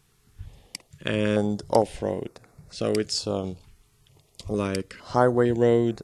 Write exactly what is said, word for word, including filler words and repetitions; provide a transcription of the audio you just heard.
and off-road. So it's um, like highway road